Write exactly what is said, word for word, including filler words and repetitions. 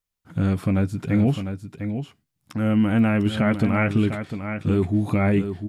Uh, vanuit het Engels. Uh, vanuit het Engels. Um, en hij beschrijft uh, dan, eigenlijk, dan eigenlijk uh, hoe hij uh,